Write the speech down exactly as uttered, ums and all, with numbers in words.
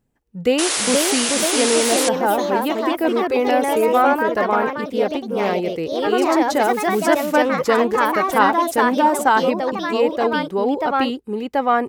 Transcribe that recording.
दे बुस्सी इत्यनेन सह वैयक्तिकरूपेण सेवां कृतवान् इति अपि ज्ञायते, एवं च मुज़ऴ्ऴर् जङ्ग् तथा चन्दा साहिब् इत्येतौ द्वौ अपि मिलितवान्।